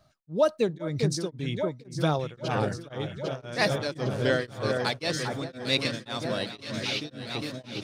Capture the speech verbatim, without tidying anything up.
what they're doing can still be valid. Right? Right? That's, that's a very, very, I guess if we make an announcement like